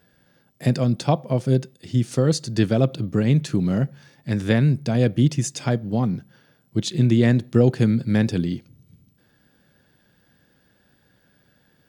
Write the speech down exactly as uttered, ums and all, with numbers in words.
And on top of it, he first developed a brain tumor and then diabetes type one, which in the end broke him mentally.